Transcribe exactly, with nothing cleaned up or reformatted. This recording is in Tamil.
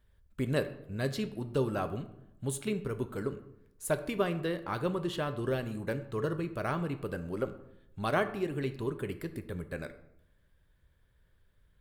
பின்னர் நஜிப் உத் தௌலாவும் முஸ்லிம் பிரபுக்களும் சக்திவாய்ந்த அகமது ஷா துர்ரானியுடன் தொடர்பை பராமரிப்பதன் மூலம் மராட்டியர்களை தோற்கடிக்க திட்டமிட்டனர்.